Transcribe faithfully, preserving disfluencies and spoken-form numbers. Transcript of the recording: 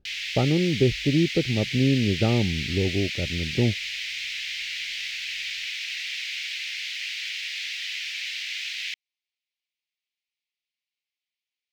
پنُن بہتری پٮ۪ٹھ مبنی نظام لوگو کرنہٕ برٛونٛہہ